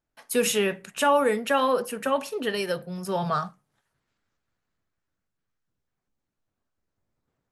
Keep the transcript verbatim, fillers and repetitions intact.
就是招人招就招聘之类的工作吗？